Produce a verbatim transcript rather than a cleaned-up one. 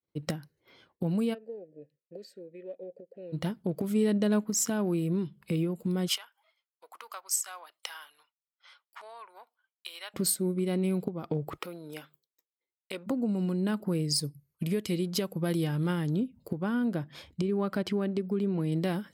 Eta omuyaga ogwo gusuubirwa okukunta okuviira ddala ku ssaawa emu ey'okumakya okutuuka ku ssaawa ttaano. Ku olwo era tusuubira n'enkuba okutonnya. Ebbugumu mu nnaku ezo lyo terijja kuba lya maanyi kubanga liri wakati wa diguli mwenda